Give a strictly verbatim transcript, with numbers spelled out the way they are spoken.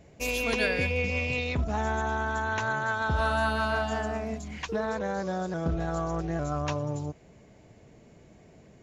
Twitter. No, no, no, no, no, no.